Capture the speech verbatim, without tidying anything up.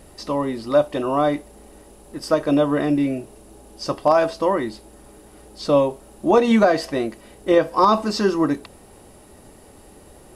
stories left and right. It's like a never-ending supply of stories. So what do you guys think? If officers were to